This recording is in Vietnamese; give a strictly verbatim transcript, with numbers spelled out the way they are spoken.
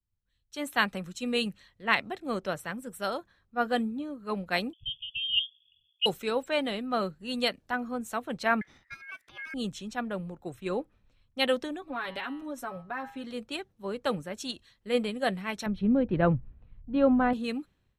Trên sàn Thành phố Hồ Chí Minh lại bất ngờ tỏa sáng rực rỡ và gần như gồng gánh. Cổ phiếu vê en em ghi nhận tăng hơn sáu phần trăm, một nghìn chín trăm đồng một cổ phiếu. Nhà đầu tư nước ngoài đã mua dòng ba phiên liên tiếp với tổng giá trị lên đến gần hai trăm chín mươi tỷ đồng. Điều mà hiếm